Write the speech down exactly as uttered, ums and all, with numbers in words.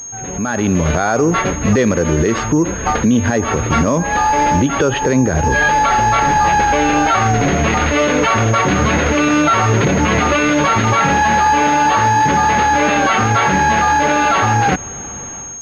Marin Moraru, Dem Rădulescu, Mihai Fotino, Victor Strengaru.